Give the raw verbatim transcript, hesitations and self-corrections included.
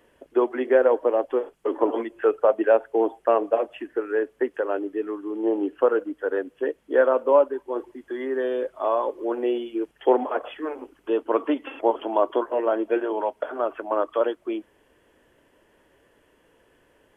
de obligarea operatorilor economici să stabilească un standard și să-l respecte la nivelul Uniunii fără diferențe, iar a doua de constituire a unei formațiuni de protecție consumatorilor la nivel european asemănătoare cu